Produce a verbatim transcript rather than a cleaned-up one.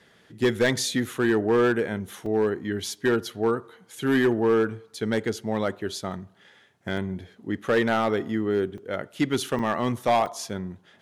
Give thanks to you for your word and for your Spirit's work through your word to make us more like your Son. And we pray now that you would uh, keep us from our own thoughts and